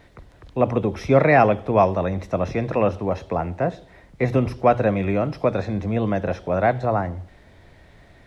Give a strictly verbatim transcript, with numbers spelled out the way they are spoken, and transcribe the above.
La producció real actual de la instal·lació entre les dues plantes és d'uns quatre milions quatre-cents mil metres quadrats a l'any.